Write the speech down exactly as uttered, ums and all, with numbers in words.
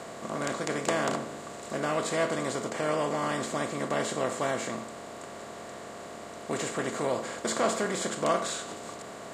I'm going to click it again, and now what's happening is that the parallel lines flanking your bicycle are flashing, which is pretty cool. This costs thirty-six bucks.